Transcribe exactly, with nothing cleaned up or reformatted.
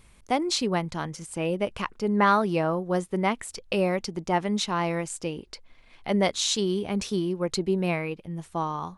Then she went on to say that Captain Malyoe was the next heir to the Devonshire estate, and that she and he were to be married in the fall.